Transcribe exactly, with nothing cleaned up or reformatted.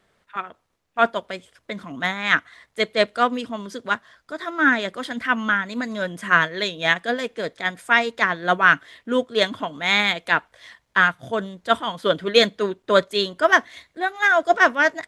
พอพอตกไปเป็นของแม่อะเจ็บเจ็บก็มีความรู้สึกว่าก็ทำไมอ่ะก็ฉันทำมานี่มันเงินฉันอะไรอย่างเงี้ยก็เลยเกิดการไฟกันระหว่างลูกเลี้ยงของแม่กับอ่าคนเจ้าของสวนทุเรียนตัวตัวจริงก็แบบเรื่องราวก็แบบว่า